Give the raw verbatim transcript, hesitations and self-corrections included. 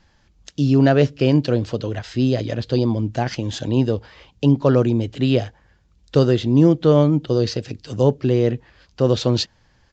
Y una vez que entro en fotografía, y ahora estoy en montaje, en sonido, en colorimetría, todo es Newton, todo es efecto Doppler, todos son